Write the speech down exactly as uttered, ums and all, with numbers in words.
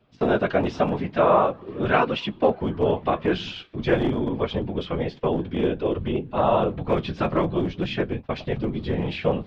stanęła taka niesamowita radość i pokój, bo papież udzielił właśnie błogosławieństwa Udbie et Orbi, a Bóg Ojciec zabrał go już do siebie właśnie w drugi dzień świąt